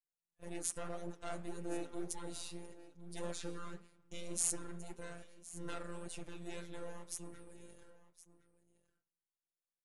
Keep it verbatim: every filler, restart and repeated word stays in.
Перестал обиды утящие, дешево и сердито, нарочито вежливо обслуживание.